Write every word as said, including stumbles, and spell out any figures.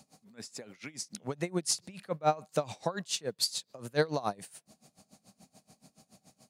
When they would speak about the hardships of their life.